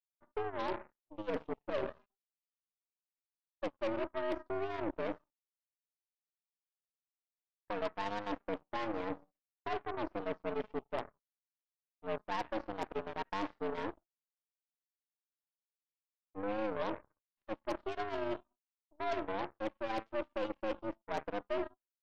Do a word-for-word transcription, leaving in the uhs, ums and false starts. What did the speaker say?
dieciséis. Este grupo de estudiantes colocaron las pestañas tal como se les solicitó. Los datos en la primera página. Luego, escogieron el Volvo F H seis X cuatro T